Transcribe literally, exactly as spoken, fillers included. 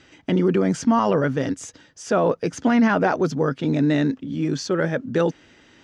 and you were doing smaller events. So explain how that was working, and then you sort of have built